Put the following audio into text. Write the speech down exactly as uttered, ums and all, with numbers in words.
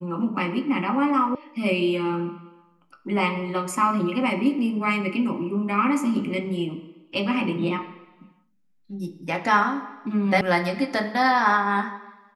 ở một bài viết nào đó quá lâu thì uh, là lần sau thì những cái bài viết liên quan về cái nội dung đó nó sẽ hiện lên nhiều. Em có hay bị gì không? Dạ có. Ừ. Tại là những cái tin đó